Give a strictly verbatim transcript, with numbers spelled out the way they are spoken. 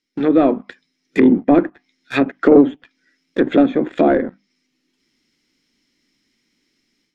No doubt, the impact had caused the flash of fire.